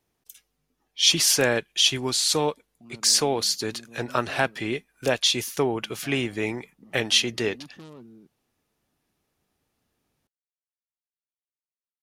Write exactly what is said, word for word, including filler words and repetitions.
She said she was so exhausted and unhappy that she thought of leaving, and she did.